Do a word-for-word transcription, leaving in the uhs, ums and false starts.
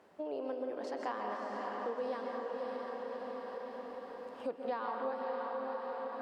พรุ่งนี้มันหยุดราชการรู้หรือยังหยุดยาวด้วย